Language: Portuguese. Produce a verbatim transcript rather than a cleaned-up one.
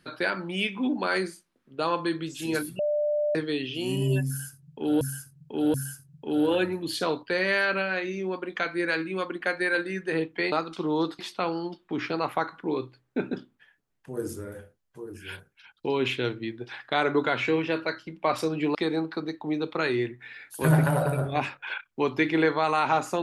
até amigo, mas dá uma bebidinha ali, cervejinha, o, o, o ânimo se altera, aí uma brincadeira ali, uma brincadeira ali, de repente, de um lado pro outro, está um puxando a faca pro outro. Pois é, pois é. Poxa vida. Cara, meu cachorro já tá aqui passando de longe querendo que eu dê comida pra ele. Vou ter que levar, vou ter que levar lá a ração